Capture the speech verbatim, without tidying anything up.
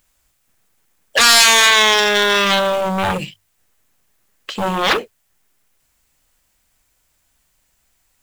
Eh, ¿qué?